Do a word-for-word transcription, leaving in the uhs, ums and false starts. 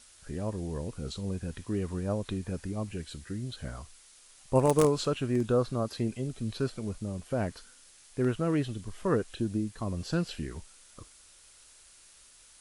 The outer world has only that degree of reality that the objects of dreams have. But although such a view does not seem inconsistent with known facts, there is no reason to prefer it to the common sense view.